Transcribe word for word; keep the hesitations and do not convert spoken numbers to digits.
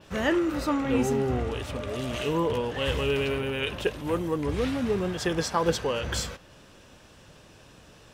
Then for some reason. Oh, it's one of these. Oh, oh, wait, wait, wait, wait, wait, wait. Run, run, run, run, run, run, run. See this how this works.